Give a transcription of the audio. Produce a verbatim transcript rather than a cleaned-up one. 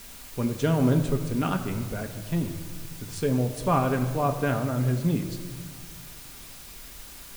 When the gentleman took to knocking, back he came, to the same old spot, and flopped down on his knees.